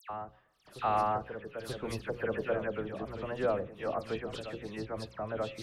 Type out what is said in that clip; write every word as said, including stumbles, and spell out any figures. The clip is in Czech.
a to jsou místa, které by tady nebyly, že jsme to nedělali, jo, a to, že prostě ty lidi zaměstnáme další